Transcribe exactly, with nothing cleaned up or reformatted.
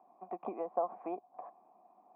to keep yourself fit.